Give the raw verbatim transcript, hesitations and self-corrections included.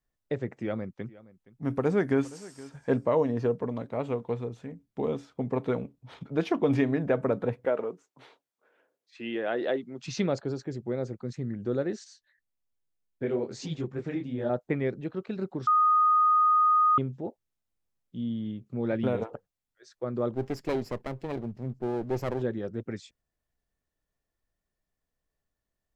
Efectivamente. Me parece que es el pago inicial por una casa o cosas así. Puedes comprarte un... De hecho, con cien mil te da para tres carros. Sí, hay, hay muchísimas cosas que se pueden hacer con cien mil dólares, pero sí, yo preferiría tener, yo creo que el recurso tiempo y como la Claro. libertad. Pues cuando algo te esclaviza tanto, en algún punto desarrollarías depresión.